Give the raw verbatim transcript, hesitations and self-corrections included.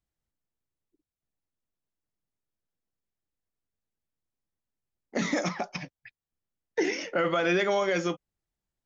Me parece como que